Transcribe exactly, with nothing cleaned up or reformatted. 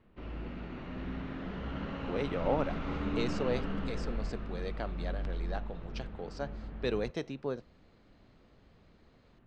Cuello. Ahora, eso es, eso no se puede cambiar en realidad con muchas cosas, pero este tipo de